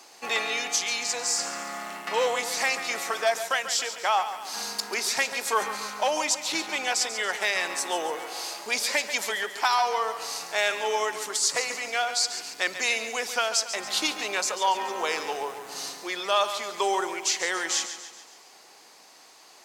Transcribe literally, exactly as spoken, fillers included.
in you, Jesus. Oh, we thank you for that friendship, God. We thank you for always keeping us in your hands, Lord. We thank you for your power and, Lord, for saving us and being with us and keeping us along the way, Lord. We love you, Lord, and we cherish you.